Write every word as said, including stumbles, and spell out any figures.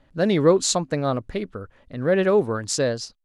Then he wrote something on a paper and read it over and says,